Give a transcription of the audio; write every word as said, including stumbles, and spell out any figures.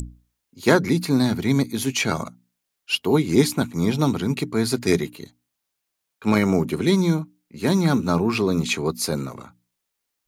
Я длительное время изучала, что есть на книжном рынке по эзотерике. К моему удивлению, я не обнаружила ничего ценного.